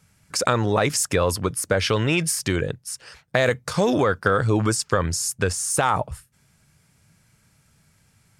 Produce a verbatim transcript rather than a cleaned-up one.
on life skills with special needs students. I had a coworker who was from the South.